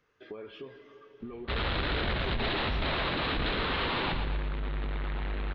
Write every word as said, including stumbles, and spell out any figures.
esfuerzo logró